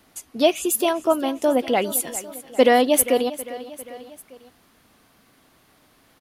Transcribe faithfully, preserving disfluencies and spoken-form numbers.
Ya existía un convento de clarisas, pero ellas querían